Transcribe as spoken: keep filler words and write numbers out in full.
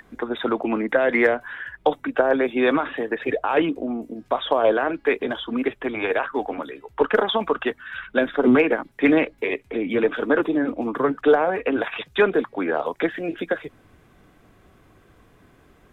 centros de salud comunitaria, hospitales y demás. Es decir, hay un, un paso adelante en asumir este liderazgo, como le digo. ¿Por qué razón? Porque la enfermera tiene eh, eh, y el enfermero tienen un rol clave en la gestión del cuidado. ¿Qué significa gestión?